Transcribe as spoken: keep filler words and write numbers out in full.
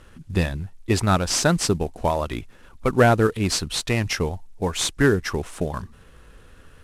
then, is not a sensible quality, but rather a substantial or spiritual form.